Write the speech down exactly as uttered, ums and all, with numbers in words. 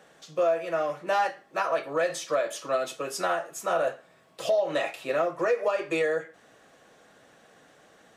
but, you know, not not like Red Stripe Scrunch, but it's not it's not a tall neck, you know. Great white beer.